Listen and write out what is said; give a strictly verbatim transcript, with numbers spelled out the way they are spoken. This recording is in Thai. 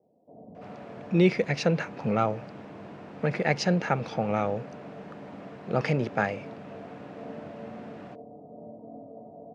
นี่คือแอคชั่น Time ของเรามันคือแอคชั่น Time ของเราเราแค่หนีไป